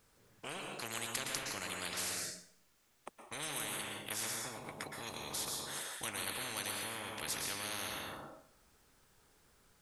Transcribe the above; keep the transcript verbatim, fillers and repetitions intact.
Comunicarte con animales. Uy, eso es un poco dudoso. Bueno, yo como manejo, pues se llama